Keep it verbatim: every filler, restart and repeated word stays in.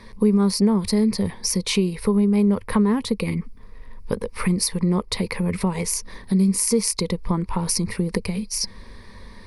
"We must not enter," said she, "for we may not come out again." But the prince would not take her advice, and insisted upon passing through the gates.